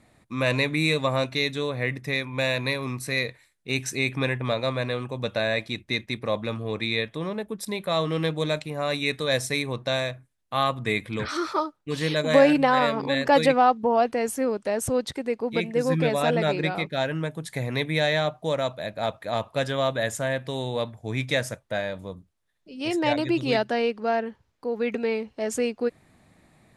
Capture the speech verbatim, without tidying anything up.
मैंने भी वहाँ के जो हेड थे, मैंने उनसे एक एक मिनट मांगा। मैंने उनको बताया कि इतनी इतनी प्रॉब्लम हो रही है, तो उन्होंने कुछ नहीं कहा। उन्होंने बोला कि हाँ ये तो ऐसे ही होता है, आप देख लो। हाँ, मुझे लगा यार, वही ना। मैं मैं उनका तो एक जवाब बहुत ऐसे होता है, सोच के देखो एक बंदे को कैसा जिम्मेवार नागरिक के लगेगा। कारण मैं कुछ कहने भी आया आपको, और आप, आप आपका जवाब ऐसा है, तो अब हो ही क्या सकता है अब। ये इसके मैंने आगे भी तो कोई। किया था एक बार, कोविड में ऐसे ही कोई